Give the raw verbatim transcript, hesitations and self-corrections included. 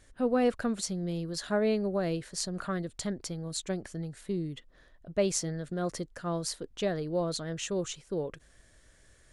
Her way of comforting me was hurrying away for some kind of tempting or strengthening food. A basin of melted calf's foot jelly was, I am sure she thought,